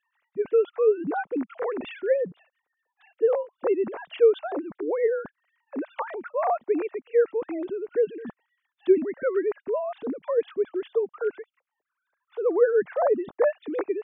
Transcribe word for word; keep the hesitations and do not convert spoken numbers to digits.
If those clothes had not been torn to shreds, still they did not show signs of wear, and the fine cloth beneath the careful hands of the prisoner soon recovered its gloss and the parts which were so perfect. So the wearer tried his best to make it as